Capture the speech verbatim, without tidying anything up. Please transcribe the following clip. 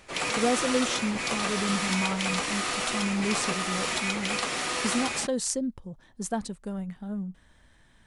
The resolution that gathered in her mind after Tom and Lucy had walked away was not so simple as that of going home.